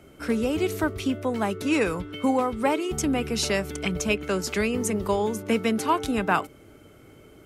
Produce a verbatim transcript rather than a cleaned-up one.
Created for people like you who are ready to make a shift and take those dreams and goals they've been talking about